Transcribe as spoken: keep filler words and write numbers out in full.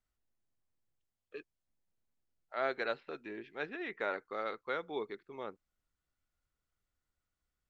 Ah, graças a Deus. Mas e aí, cara? Qual, qual é a boa? O que é que tu manda?